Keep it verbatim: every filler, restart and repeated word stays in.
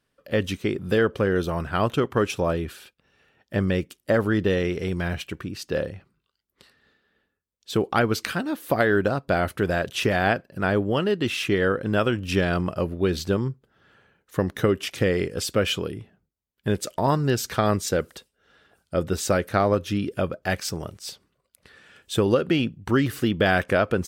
educate their players on how to approach life and make every day a masterpiece day. So I was kind of fired up after that chat, and I wanted to share another gem of wisdom from Coach K especially. And it's on this concept of the psychology of excellence. So let me briefly back up and